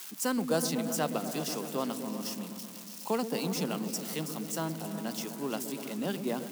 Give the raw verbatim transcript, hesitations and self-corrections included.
חמצן הוא גז שנמצא באוויר שאותו אנחנו נושמים. כל התאים שלנו צריכים חמצן על מנת שיוכלו להפיק אנרגיה